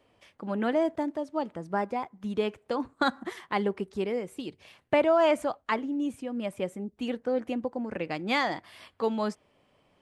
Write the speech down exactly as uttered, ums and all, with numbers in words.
Como no le dé tantas vueltas, vaya directo a lo que quiere decir. Pero eso al inicio me hacía sentir todo el tiempo como regañada, como